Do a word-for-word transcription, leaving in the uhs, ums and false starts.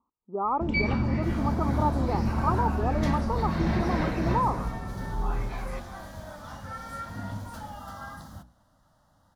யாரும் எனக்கு உதவிக்கு மட்டும் வந்துடாதீங்க. ஆனா வேலையை மட்டும் நான் சீக்கிரமா முடிக்கணுமோ?